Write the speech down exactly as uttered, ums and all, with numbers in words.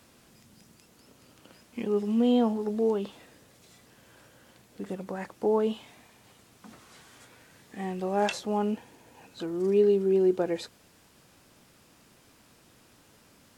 Your little male, little boy. We got a black boy. And the last one is a really, really butterscotch.